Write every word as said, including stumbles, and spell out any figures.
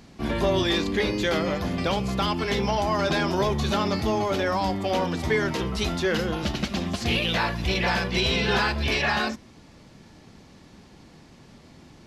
Lowliest creature, don't stomp anymore. Them roaches on the floor, they're all former spiritual teachers.